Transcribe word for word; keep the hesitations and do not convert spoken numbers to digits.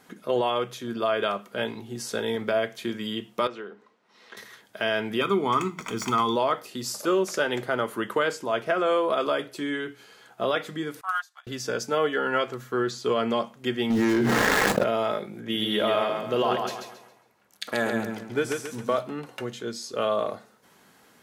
allowed to light up, and he's sending it back to the buzzer. And the other one is now locked. He's still sending kind of requests like, hello, I like to I like to be the first, but he says, no, you're not the first, so I'm not giving you uh, the uh, the light. And this button, which is uh,